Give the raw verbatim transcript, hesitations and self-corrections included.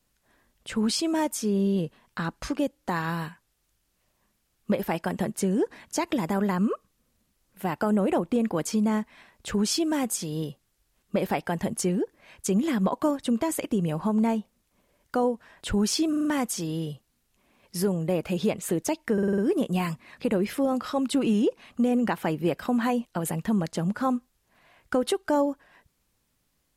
조심하지, 아프겠다. Mẹ phải cẩn thận chứ, chắc là đau lắm. Và câu nối đầu tiên của China, 조심하지, mẹ phải cẩn thận chứ, chính là mẫu câu chúng ta sẽ tìm hiểu hôm nay. Câu 조심하지 dùng để thể hiện sự trách cứ nhẹ nhàng khi đối phương không chú ý nên gặp phải việc không hay ở dạng thâm một trống không. Cấu trúc câu